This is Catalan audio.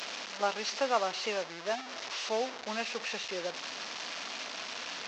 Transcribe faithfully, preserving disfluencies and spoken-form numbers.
La resta de la seva vida fou una successió de